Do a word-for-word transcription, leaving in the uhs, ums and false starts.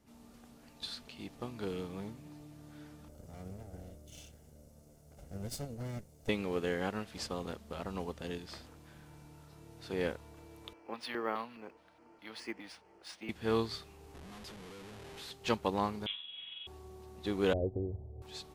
Just keep on going. Alright. And there's some weird thing over there. I don't know if you saw that, but I don't know what that is. So yeah, once you're around, you'll see these steep hills. Just jump along them. Do what I do. Just